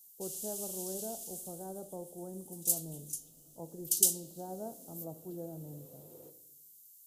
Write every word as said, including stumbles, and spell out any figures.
Pot ser barroera ofegada pel coent complement o cristianitzada amb la fulla de menta.